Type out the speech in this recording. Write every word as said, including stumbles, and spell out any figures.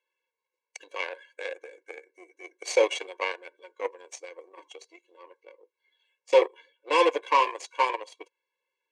uh, the, the, the, the, the social, environmental and governance level, not just economic level. So none of economists, economists would